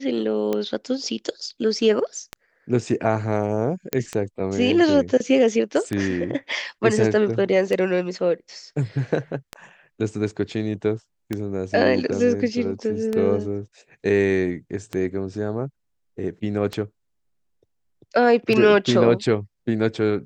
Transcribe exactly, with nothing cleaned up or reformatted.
en los ratoncitos, los ciegos. Los, ci- ajá, Sí, las exactamente. ratas ciegas, ¿cierto? Sí, Bueno, esos también exacto. podrían ser uno de mis favoritos. Los tres cochinitos, que son Ay, así los también, todos escuchitos, es verdad. chistosos. Eh, este, ¿cómo se llama? Eh, Pinocho. Ay, Yo- Pinocho. Pinocho, Pinocho,